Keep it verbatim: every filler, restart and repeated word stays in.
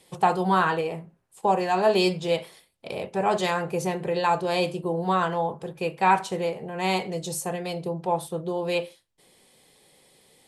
trattato male fuori dalla legge, eh, però c'è anche sempre il lato etico umano, perché il carcere non è necessariamente un posto dove